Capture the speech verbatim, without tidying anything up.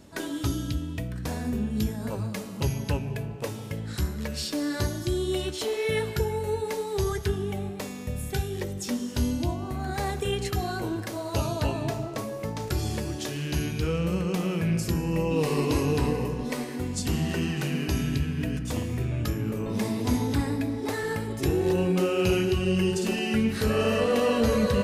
已经可